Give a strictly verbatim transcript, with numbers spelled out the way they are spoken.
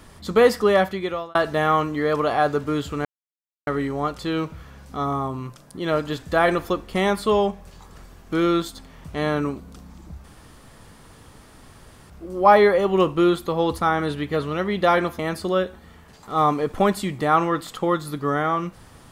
So basically, after you get all that down, you're able to add the boost whenever you want to. Um, you know, just diagonal flip, cancel, boost, and why you're able to boost the whole time is because whenever you diagonal cancel it, um, it points you downwards towards the ground.